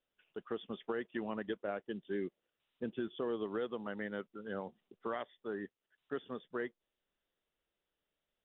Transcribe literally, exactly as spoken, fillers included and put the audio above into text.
the Christmas break, you want to get back into into sort of the rhythm. I mean, it, you know, for us, the Christmas break